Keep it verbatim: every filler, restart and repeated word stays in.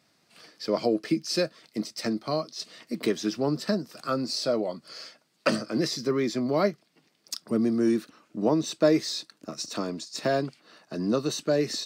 So a whole pizza into ten parts, it gives us one tenth, and so on. And this is the reason why when we move one space, that's times ten, another space,